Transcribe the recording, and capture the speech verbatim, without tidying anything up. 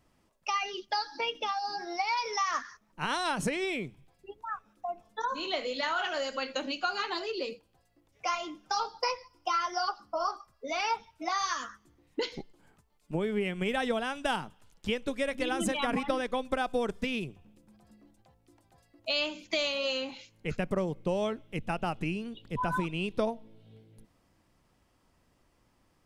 Carlitos Delgado Lela. Ah, sí. Dile, dile ahora lo de Puerto Rico gana, dile. Carlitos Delgado Lela. Muy bien, mira Yolanda, ¿quién tú quieres que lance el carrito de compra por ti? Este... Está el productor, está Tatín, está Finito.